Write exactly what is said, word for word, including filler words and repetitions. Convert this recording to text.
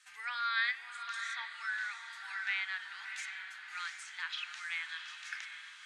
Bronze, somewhere morena look, bronze slash morena look.